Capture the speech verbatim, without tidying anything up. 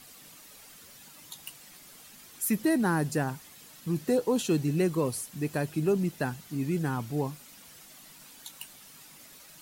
Site n'Aja rute Oshodi Lagos dịka kilomita iri na abụọ.